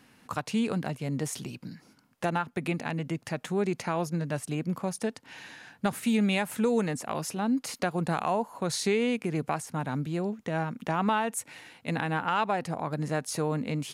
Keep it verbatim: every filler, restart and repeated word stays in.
Demokratie und Allendes Leben. Danach beginnt eine Diktatur, die Tausende das Leben kostet. Noch viel mehr flohen ins Ausland, darunter auch José Gribas Marambio, der damals in einer Arbeiterorganisation in